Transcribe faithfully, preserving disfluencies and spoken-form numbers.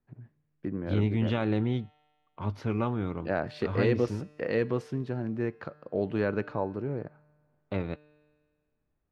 Bilmiyorum Yeni biliyor musun? güncellemeyi hatırlamıyorum. Ya şey E bas Hangisini? E basınca hani direkt ka- olduğu yerde kaldırıyor ya. Evet.